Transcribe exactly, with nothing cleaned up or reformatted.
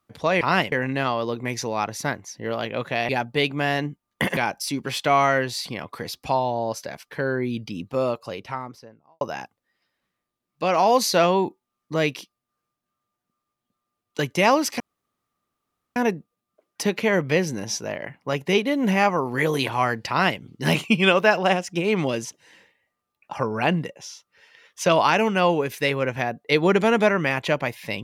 play time. Here, no, it look makes a lot of sense. You're like, okay, you got big men, got superstars, you know, Chris Paul, Steph Curry, D Book, Klay Thompson, all that. But also, like, like Dallas kind of took care of business there. Like, they didn't have a really hard time. Like, you know, that last game was horrendous. So I don't know if they would have had, it would have been a better matchup, I think.